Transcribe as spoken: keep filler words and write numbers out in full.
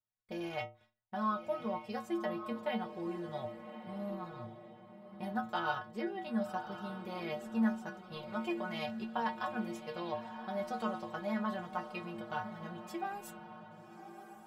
で、ああ、今度は気が付いたら行ってみたいな、こういうの。うん。いや、なんか、ジブリの作品で好きな作品、まあ、結構ね、いっぱいあるんですけど、まあね、トトロとかね、魔女の宅急便とか、でも一番好